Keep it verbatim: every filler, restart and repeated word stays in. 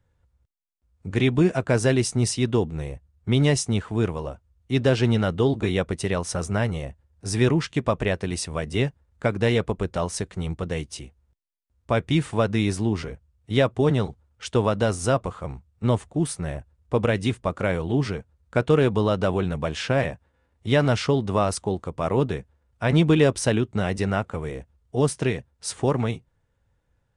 Грибы оказались несъедобные, меня с них вырвало, и даже ненадолго я потерял сознание, зверушки попрятались в воде, когда я попытался к ним подойти. Попив воды из лужи, я понял, что вода с запахом, но вкусная. Побродив по краю лужи, которая была довольно большая, я нашел два осколка породы, они были абсолютно одинаковые, острые, с формой